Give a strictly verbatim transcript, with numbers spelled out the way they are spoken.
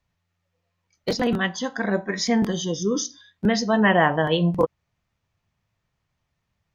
És la imatge que representa Jesús més venerada i important.